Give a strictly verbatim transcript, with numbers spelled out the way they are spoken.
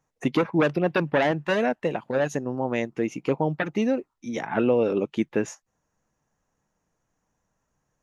Si quieres jugarte una temporada entera, te la juegas en un momento. Y si quieres jugar un partido, y ya lo, lo quitas.